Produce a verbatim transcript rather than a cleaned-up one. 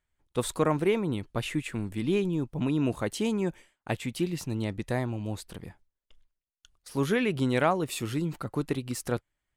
то в скором времени, по щучьему велению, по моему хотению, очутились на необитаемом острове. Служили генералы всю жизнь в какой-то регистратуре.